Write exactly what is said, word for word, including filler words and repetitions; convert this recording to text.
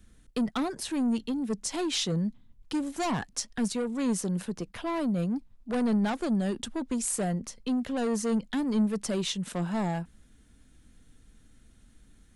In answering the invitation, give that as your reason for declining, when another note will be sent enclosing an invitation for her.